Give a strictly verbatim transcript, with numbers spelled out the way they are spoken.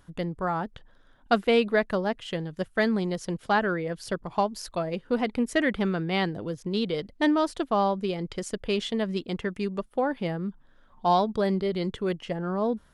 had been brought, a vague recollection of the friendliness and flattery of Serpuhovskoy, who had considered him a man that was needed, and most of all the anticipation of the interview before him, all blended into a general